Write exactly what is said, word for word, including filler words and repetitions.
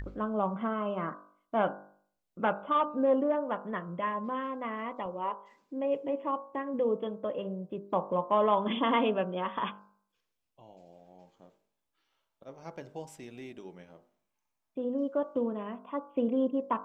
นั่งร้องไห้อ่ะแบบแบบชอบเนื้อเรื่องแบบหนังดราม่านะแต่ว่าไม่ไม่ชอบนั่งดูจนตัวเองจิตตกแล้วก็ร้องไห้แบบเนี้ยค่ะอ๋อครับแล้วถ้าเป็นพวกซีรีส์ดูไหมครับซีรีส์ก็ดูนะถ้าซีรีส์ที่ตัก